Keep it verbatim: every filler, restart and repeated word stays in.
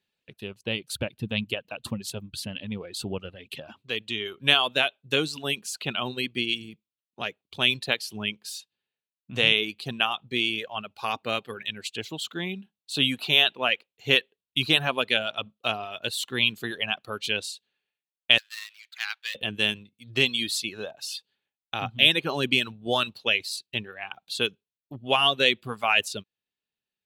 they expect to then get that twenty-seven percent anyway. So what do they care? They do. Now that those links can only be like plain text links. Mm-hmm. They cannot be on a pop-up or an interstitial screen. So you can't like hit, you can't have like a, a, a screen for your in-app purchase and then you tap it and then, then you see this. Uh, mm-hmm. And it can only be in one place in your app. So while they provide some